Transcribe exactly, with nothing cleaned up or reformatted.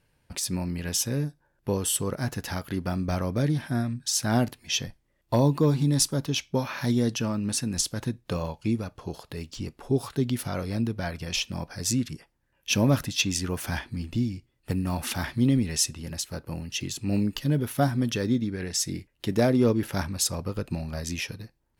ماکسیموم میرسه با سرعت تقریبا برابری هم سرد میشه. آگاهی نسبتش با هیجان مثل نسبت داغی و پختگی. پختگی فرایند برگشت ناپذیریه. شما وقتی چیزی رو فهمیدی به نافهمی نمیرسی دیگه نسبت به اون چیز. ممکنه به فهم جدیدی برسی که در یابی فهم سابقت منقضی شده.